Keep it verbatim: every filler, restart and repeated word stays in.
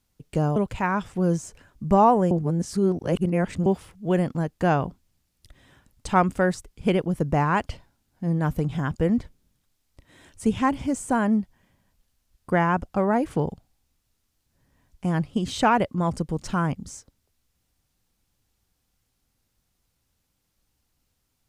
go. The little calf was bawling when the Zoolegionärische wolf wouldn't let go. Tom first hit it with a bat, and nothing happened. So he had his son grab a rifle, and he shot it multiple times.